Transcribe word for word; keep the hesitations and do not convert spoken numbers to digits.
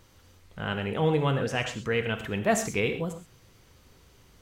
Um, and the only one that was actually brave enough to investigate was